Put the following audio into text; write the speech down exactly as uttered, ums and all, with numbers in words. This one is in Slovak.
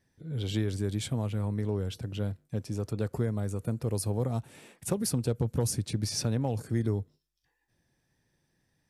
že žiješ s Ježišom a že ho miluješ. Takže ja ti za to ďakujem aj za tento rozhovor a chcel by som ťa poprosiť, či by si sa nemohol chvíľu